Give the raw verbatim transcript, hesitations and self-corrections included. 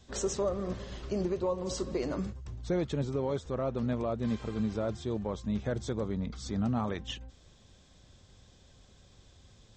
sa svojom individualnom sudbinom. Sve veće nezadovoljstvo radom nevladinih organizacija u Bosni i Hercegovini. Sina Nalić.